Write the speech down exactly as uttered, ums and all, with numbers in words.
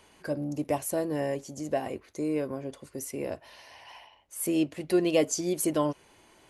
comme des personnes euh, qui disent, bah écoutez, euh, moi je trouve que c'est euh, c'est plutôt négatif, c'est dangereux.